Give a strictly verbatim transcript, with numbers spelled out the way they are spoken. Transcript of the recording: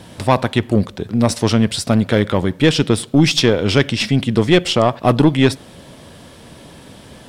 dwa takie punkty na stworzenie przystani kajakowej. Pierwszy to jest ujście rzeki Świnki do Wieprza, a drugi jest